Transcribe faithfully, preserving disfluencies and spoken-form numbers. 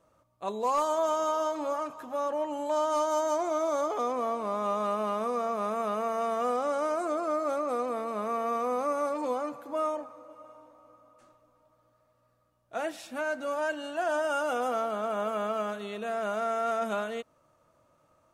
الله أكبر الله أكبر أشهد أن لا إله إلا